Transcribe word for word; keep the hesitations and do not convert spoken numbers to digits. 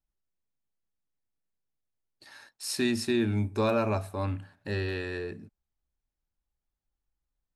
Sí, sí, toda la razón. Eh,